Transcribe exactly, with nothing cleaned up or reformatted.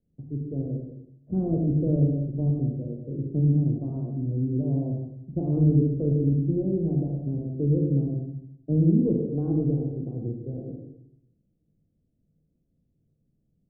Just uh, kind of like we share the Boston place, but the same kind of vibe. You know, we would all to honor this person. She may have that kind of charisma, and we were flabbergasted by this day.